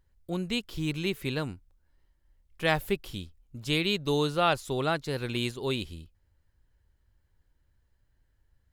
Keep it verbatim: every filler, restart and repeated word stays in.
उं'दी खीरली film traffic ही, जेह्‌ड़ी दो ज्हार सोलां च रिलीज होई ही।